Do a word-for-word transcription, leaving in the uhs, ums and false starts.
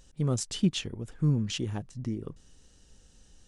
He must teach her with whom she had to deal.